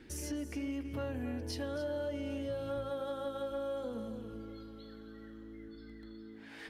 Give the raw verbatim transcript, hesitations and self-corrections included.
इसकी परछाइयाँ